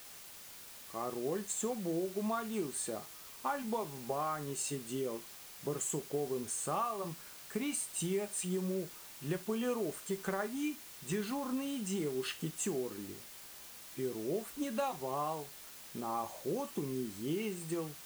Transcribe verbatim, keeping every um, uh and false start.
Король все Богу молился, альбо в бане сидел, барсуковым салом крестец ему для полировки крови дежурные девушки терли. Пиров не давал, на охоту не ездил,